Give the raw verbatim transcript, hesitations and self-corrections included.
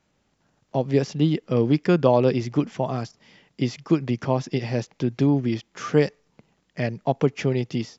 Obviously a weaker dollar is good for us. It's good because it has to do with trade and opportunities.